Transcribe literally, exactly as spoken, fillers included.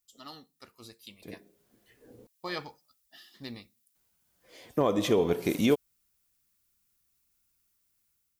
ma non per cose chimiche. Sì. Poi dopo... Dimmi. No, dicevo perché io